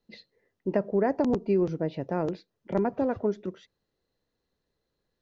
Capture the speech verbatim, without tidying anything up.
Decorat amb motius vegetals, remata la construcció.